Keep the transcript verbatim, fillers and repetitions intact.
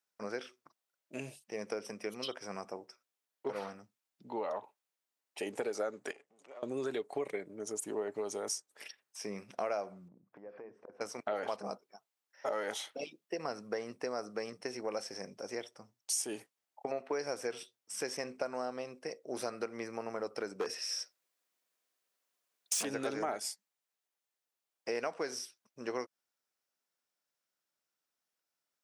conocer. Mm. Tiene todo el sentido del mundo que sea un ataúd. Uf, pero bueno. Guau. Qué interesante. ¿A dónde no se le ocurren ese tipo de cosas? Sí, ahora, fíjate, esta es una matemática. A ver. veinte más veinte más veinte es igual a sesenta, ¿cierto? Sí. ¿Cómo puedes hacer sesenta nuevamente usando el mismo número tres veces? Sin el más. Eh, no, pues yo creo que